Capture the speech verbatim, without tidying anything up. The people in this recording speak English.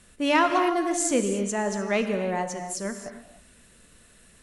The outline of the city is as irregular as its surface.